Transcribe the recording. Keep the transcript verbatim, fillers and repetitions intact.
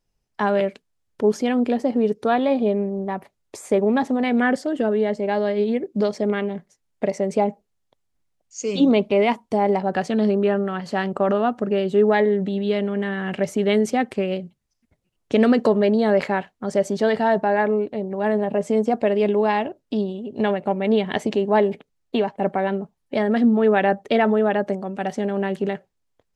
A ver, pusieron clases virtuales en la segunda semana de marzo, yo había llegado a ir dos semanas presencial. Y Sí. me quedé hasta las vacaciones de invierno allá en Córdoba, porque yo igual vivía en una residencia que, que no me convenía dejar. O sea, si yo dejaba de pagar el lugar en la residencia, perdía el lugar y no me convenía. Así que igual iba a estar pagando. Y además es muy barato, era muy barato en comparación a un alquiler.